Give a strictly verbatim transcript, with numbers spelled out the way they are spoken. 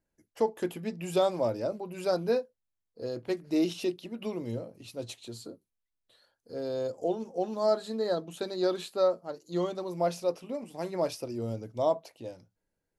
çok kötü bir düzen var yani. Bu düzen de e, pek değişecek gibi durmuyor işin açıkçası. E, onun onun haricinde yani bu sene yarışta hani iyi oynadığımız maçları hatırlıyor musun? Hangi maçları iyi oynadık? Ne yaptık yani?